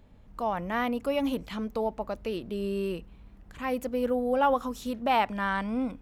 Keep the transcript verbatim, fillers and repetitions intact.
ก่อนหน้านี้ก็ยังเห็นทำตัวปกติดีใครจะไปรู้เล่าว่าเขาคิดแบบนั้น